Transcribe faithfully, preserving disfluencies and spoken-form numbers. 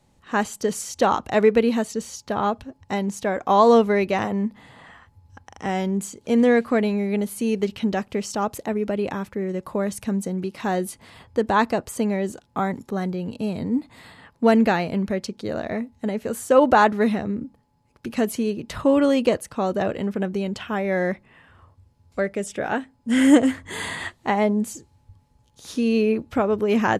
has to stop. Everybody has to stop and start all over again. And in the recording, you're going to see the conductor stops everybody after the chorus comes in because the backup singers aren't blending in. One guy in particular. And I feel so bad for him because he totally gets called out in front of the entire orchestra. And he probably had